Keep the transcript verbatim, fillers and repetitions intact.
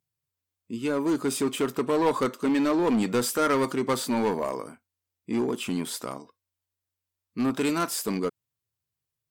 Я выкосил чертополох от каменоломни до старого крепостного вала и очень устал. На тринадцатом году